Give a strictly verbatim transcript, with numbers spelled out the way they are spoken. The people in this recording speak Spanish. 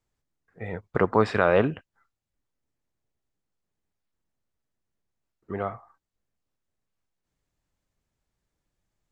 Eh, pero puede ser Adele. Mira,